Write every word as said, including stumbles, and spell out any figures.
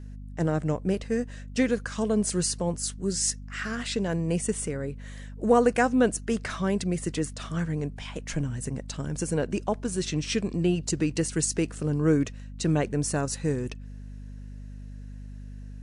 and I've not met her, Judith Collins' response was harsh and unnecessary. While the government's be kind message is tiring and patronising at times, isn't it? The opposition shouldn't need to be disrespectful and rude to make themselves heard.